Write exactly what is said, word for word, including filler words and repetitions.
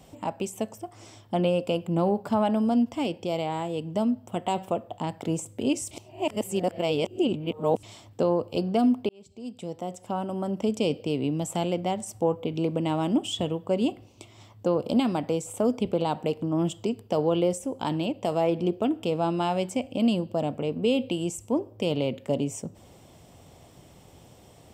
આપી શકશો અને કંઈક નવું ખાવાનું મન થાય ત્યારે આ એકદમ ફટાફટ આ ક્રિસ્પી તો એકદમ ટેસ્ટી જોતાં જ ખાવાનું મન થઈ જાય તેવી મસાલેદાર સ્પોટ ઇડલી બનાવવાનું શરૂ કરીએ। તો એના માટે સૌથી પહેલાં આપણે એક નોનસ્ટિક તવો લેશું અને તવા ઇડલી પણ કહેવામાં આવે છે, એની ઉપર આપણે બે ટીસ્પૂન તેલ એડ કરીશું।